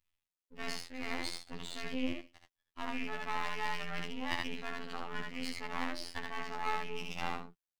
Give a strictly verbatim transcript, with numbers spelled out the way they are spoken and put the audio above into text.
Després, prosseguit, arriba a treballar de Maria i fa tot el mateix que abans a casa de la Lídia.